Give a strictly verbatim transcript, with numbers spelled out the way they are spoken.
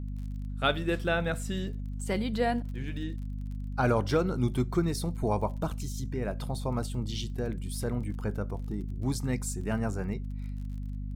Ravi d'être là, merci. Salut John. Salut Julie. Alors John, nous te connaissons pour avoir participé à la transformation digitale du salon du prêt-à-porter Who's Next ces dernières années.